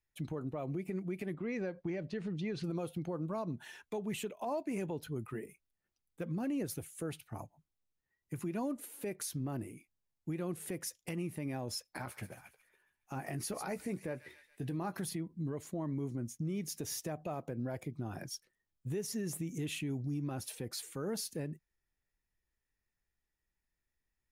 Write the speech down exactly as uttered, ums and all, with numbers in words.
important problem. We can we can agree that we have different views of the most important problem, but we should all be able to agree that money is the first problem. If we don't fix money, we don't fix anything else after that. Uh, and so I think that the democracy reform movement needs to step up and recognize this is the issue we must fix first. And